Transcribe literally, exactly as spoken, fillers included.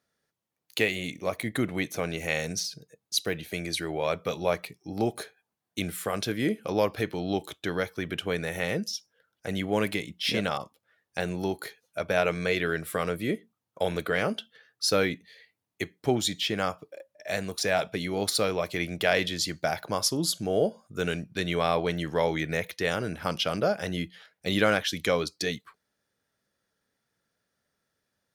get you like a good width on your hands, spread your fingers real wide, but like look in front of you. A lot of people look directly between their hands, and you want to get your chin yep. up and look about a meter in front of you on the ground. So it pulls your chin up and looks out, but you also like it engages your back muscles more than than you are when you roll your neck down and hunch under, and you and you don't actually go as deep.